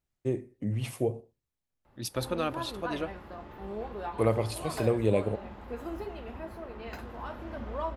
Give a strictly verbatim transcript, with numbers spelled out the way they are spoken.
huit fois. Il se passe quoi dans la partie trois déjà? 인사동과 있어요. 강원도야. Dans la partie trois, c'est là où il y a la grande. 그 선생님이 할 소리는 그래서 아 근데 뭐라고